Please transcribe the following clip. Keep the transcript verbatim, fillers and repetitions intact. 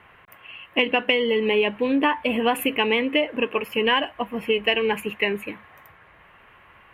El papel del mediapunta es básicamente proporcionar o facilitar una asistencia.